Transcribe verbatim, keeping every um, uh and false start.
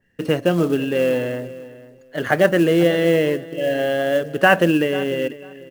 بتهتم بال الحاجات اللي هي ايه آه، بتاعت ال